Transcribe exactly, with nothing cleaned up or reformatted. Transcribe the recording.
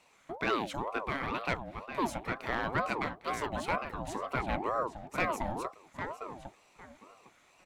ปลีชุบกระดาษนะครับปลีชุบกระดาษวัฒนธรรม exhibition ของศูนย์การเรียนรู้สร้างสรรค์